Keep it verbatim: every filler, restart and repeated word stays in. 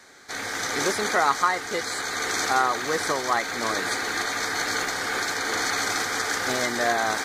You listen for a high-pitched uh, whistle-like noise. And, uh...